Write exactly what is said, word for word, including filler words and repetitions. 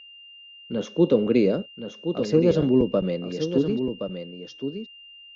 Nascut a Hongria, nascut el seu desenvolupament i estudis